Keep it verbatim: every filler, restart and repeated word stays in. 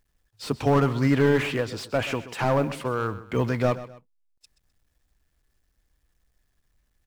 supportive leader. She has a special talent for building up